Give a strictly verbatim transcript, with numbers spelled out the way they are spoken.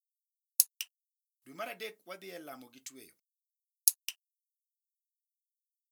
Dwe mar adek wadhi e lamo gi tweyo.